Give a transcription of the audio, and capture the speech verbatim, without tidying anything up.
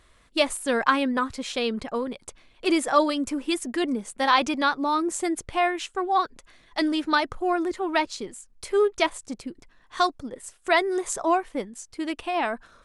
Yes, sir, I am not ashamed to own it. It is owing to his goodness that I did not long since perish for want, and leave my poor little wretches, two destitute, helpless, friendless orphans, to the care,